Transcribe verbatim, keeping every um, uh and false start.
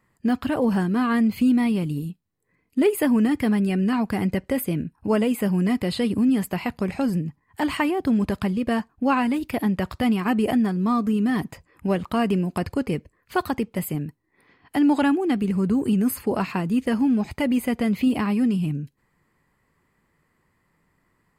نقرأها معا فيما يلي. ليس هناك من يمنعك أن تبتسم، وليس هناك شيء يستحق الحزن. الحياة متقلبة، وعليك أن تقتنع بأن الماضي مات والقادم قد كتب، فقط ابتسم. المغرمون بالهدوء نصف أحاديثهم محتبسة في أعينهم.